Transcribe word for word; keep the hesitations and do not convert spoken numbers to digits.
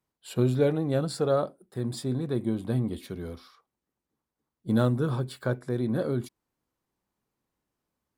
Sözlerinin yanı sıra temsilini de gözden geçiriyor. İnandığı hakikatleri ne ölçü